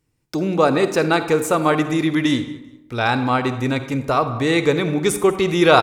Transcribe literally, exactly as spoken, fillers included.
ತುಂಬಾನೇ ಚೆನ್ನಾಗ್ ಕೆಲ್ಸ ಮಾಡಿದ್ದೀರಿ ಬಿಡಿ. ಪ್ಲಾನ್ ಮಾಡಿದ್ ದಿನಕ್ಕಿಂತ ಬೇಗನೆ ಮುಗಿಸ್ಕೊಟ್ಟಿದೀರ.